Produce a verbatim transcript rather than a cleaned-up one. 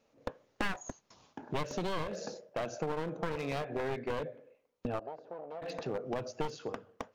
Yes. Yes, it is. That's the one I'm pointing at. Very good. Now this one next to it, what's this one?